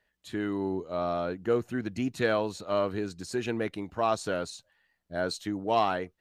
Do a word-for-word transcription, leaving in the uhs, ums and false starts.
to uh, go through the details of his decision-making process as to why